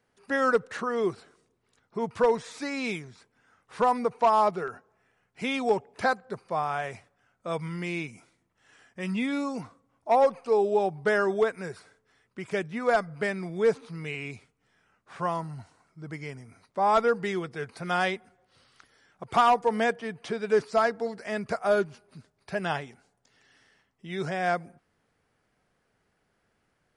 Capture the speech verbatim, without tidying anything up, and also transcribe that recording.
Spirit of truth, who proceeds from the Father, he will testify of me. And you also will bear witness, because you have been with me from the beginning. Father, be with us tonight. A powerful message to the disciples and to us tonight. You have